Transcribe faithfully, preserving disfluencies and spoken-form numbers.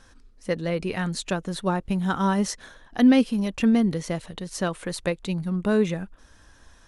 said Lady Anstruthers, wiping her eyes, and making a tremendous effort at self-respecting composure.